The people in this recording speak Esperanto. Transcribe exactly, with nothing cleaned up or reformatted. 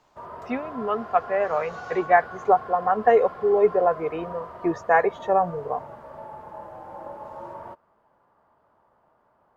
Tiujn monpaperojn rigardis la flamantaj okuloj de la virino, kiu staris ĉe la muro.